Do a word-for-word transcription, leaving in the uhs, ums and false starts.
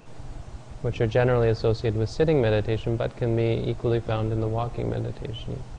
which are generally associated with sitting meditation, but can be equally found in the walking meditation.